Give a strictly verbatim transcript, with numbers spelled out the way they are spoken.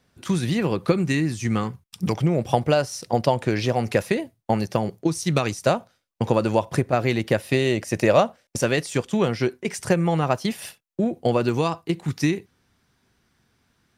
tous vivre comme des humains. Donc nous, on prend place en tant que gérant de café, en étant aussi barista. Donc on va devoir préparer les cafés, et cetera. Ça va être surtout un jeu extrêmement narratif où on va devoir écouter